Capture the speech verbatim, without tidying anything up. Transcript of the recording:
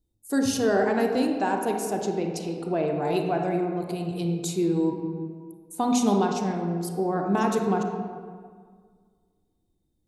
For sure, and I think that's, like, such a big takeaway, right? Whether you're looking into functional mushrooms or magic mushrooms.